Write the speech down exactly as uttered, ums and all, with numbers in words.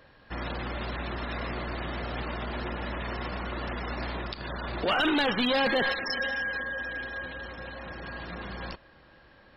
وأما زيادة